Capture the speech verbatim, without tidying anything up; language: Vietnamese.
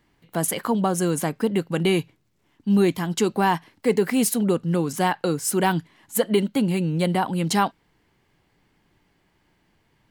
và sẽ không bao giờ giải quyết được vấn đề. Mười tháng trôi qua kể từ khi xung đột nổ ra ở Sudan, dẫn đến tình hình nhân đạo nghiêm trọng.